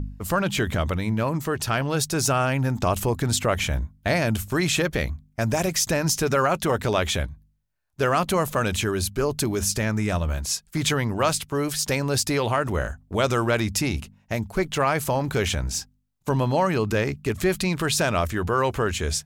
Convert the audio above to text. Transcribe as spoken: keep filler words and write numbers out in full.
a furniture company known for timeless design and thoughtful construction, and free shipping, and that extends to their outdoor collection. Their outdoor furniture is built to withstand the elements, featuring rust-proof stainless steel hardware, weather-ready teak, and quick-dry foam cushions. For Memorial Day, get fifteen percent off your Burrow purchase